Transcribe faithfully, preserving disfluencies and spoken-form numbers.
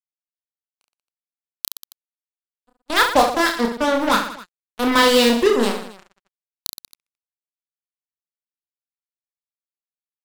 Yɛakɔka nsɛm ho a ɛma yɛn dunya.